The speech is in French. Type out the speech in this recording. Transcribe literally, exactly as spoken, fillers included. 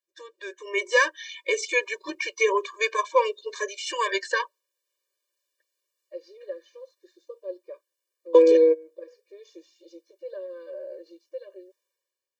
de ton média. Est-ce que du coup tu t'es retrouvé parfois en contradiction avec ça? J'ai eu la chance que ce soit pas le cas. Okay. Euh, parce que j'ai quitté la j'ai quitté la réunion